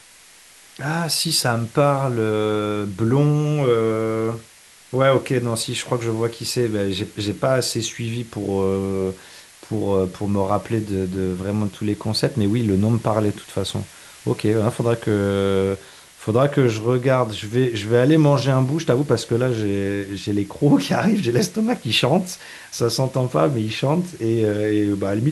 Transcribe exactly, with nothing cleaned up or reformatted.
Ah, si, ça me parle. euh, blond. euh, Ouais, ok, non, si, je crois que je vois qui c'est. Ben, j'ai j'ai pas assez suivi pour, euh, pour, euh, pour me rappeler de, de vraiment tous les concepts, mais oui, le nom me parlait de toute façon. Ok, il faudra que, faudra que je regarde. Je vais, je vais aller manger un bout, je t'avoue, parce que là, j'ai, j'ai les crocs qui arrivent, j'ai l'estomac qui chante. Ça s'entend pas, mais il chante. Et, euh, et, bah, à la limite,